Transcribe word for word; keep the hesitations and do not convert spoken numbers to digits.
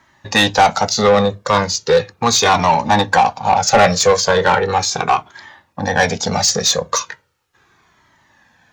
ていた活動に関して、もしあの何かさらに詳細がありましたらお願いできますでしょうか。